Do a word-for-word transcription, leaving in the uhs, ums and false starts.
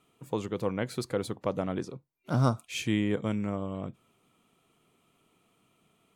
a fost jucător Nexus care se ocupa de analiză. Aha. Și în uh,